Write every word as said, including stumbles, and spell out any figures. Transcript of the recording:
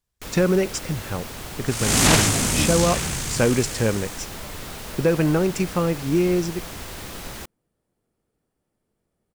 Terminix can help because when pests show up, so does Terminix. With over ninety-five years of